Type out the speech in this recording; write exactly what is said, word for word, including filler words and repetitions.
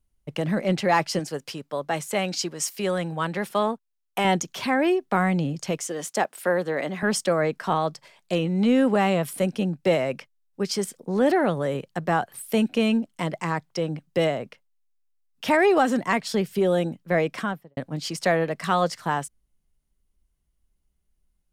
like in her interactions with people, by saying she was feeling wonderful. And Carrie Barney takes it a step further in her story called A New Way of Thinking Big, which is literally about thinking and acting big. Carrie wasn't actually feeling very confident when she started a college class.